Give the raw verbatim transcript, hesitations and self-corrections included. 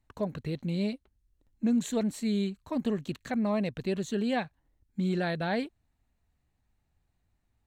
ของประเทศนี้ หนึ่งส่วนสี่ ของธุรกิจขั้นน้อยในประเทศออสเตรเลียมีรายได้